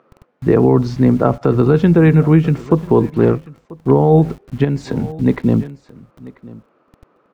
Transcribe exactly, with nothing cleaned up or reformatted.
The award is named after the legendary Norwegian football player Roald Jensen, nicknamed